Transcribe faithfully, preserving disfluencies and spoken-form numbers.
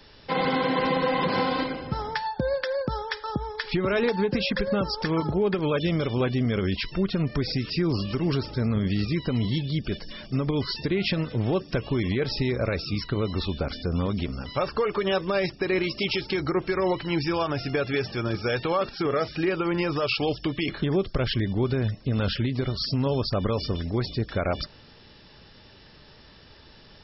В феврале две тысячи пятнадцатого года Владимир Владимирович Путин посетил с дружественным визитом Египет, но был встречен вот такой версией российского государственного гимна. Поскольку ни одна из террористических группировок не взяла на себя ответственность за эту акцию, расследование зашло в тупик. И вот прошли годы, и наш лидер снова собрался в гости к арабским.